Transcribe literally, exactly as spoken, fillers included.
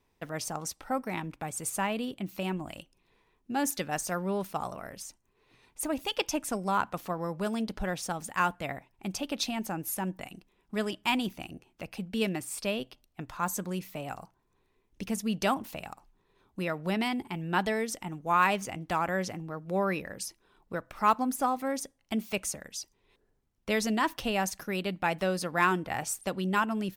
of ourselves programmed by society and family. Most of us are rule followers. So I think it takes a lot before we're willing to put ourselves out there and take a chance on something, really anything, that could be a mistake and possibly fail. Because we don't fail. We are women and mothers and wives and daughters, and we're warriors. We're problem solvers and fixers. There's enough chaos created by those around us that we not only